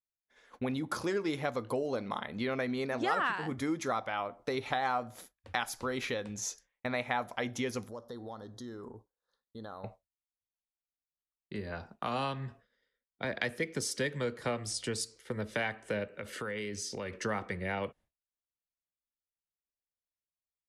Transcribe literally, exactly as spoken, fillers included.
when you clearly have a goal in mind. You know what I mean? And yeah. a lot of people who do drop out, they have aspirations and they have ideas of what they want to do, you know? Yeah. Um, I, I think the stigma comes just from the fact that a phrase like dropping out